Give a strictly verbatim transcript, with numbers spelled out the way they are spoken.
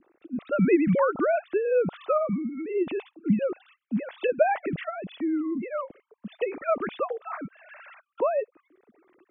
some maybe more aggressive, some may just, you know, you know, sit back and try to, you know, stay covered the whole time. But